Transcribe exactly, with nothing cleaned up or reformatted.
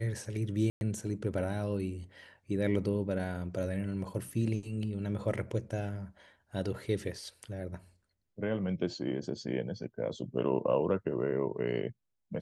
salir bien, salir preparado y, y darlo todo para, para tener un mejor feeling y una mejor respuesta a tus jefes, la verdad. Realmente sí, es así en ese caso, pero ahora que veo, eh, me